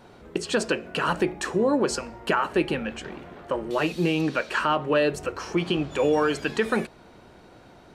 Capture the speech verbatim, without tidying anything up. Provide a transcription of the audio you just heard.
It's just a Gothic tour with some Gothic imagery. The lightning, the cobwebs, the creaking doors, the different